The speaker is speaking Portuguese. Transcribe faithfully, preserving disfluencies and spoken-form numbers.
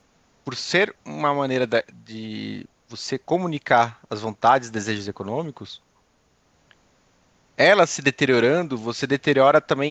por ser uma maneira de, de você comunicar as vontades e desejos econômicos, ela se deteriorando, você deteriora também